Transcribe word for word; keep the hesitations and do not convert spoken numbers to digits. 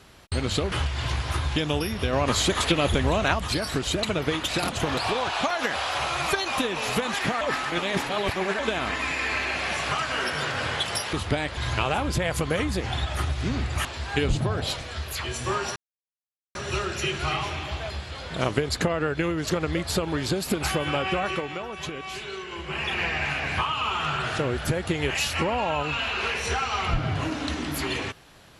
Minnesota in the lead. They're on a six to nothing run. Al Jeffress, seven of eight shots from the floor. Carter, vintage Vince Carter. And Ann Pellet over down. Is back. Now that was half amazing. Hmm. His first. His first. Third team foul. Now Vince Carter knew he was going to meet some resistance from uh, Darko Milicic. So he's taking it strong.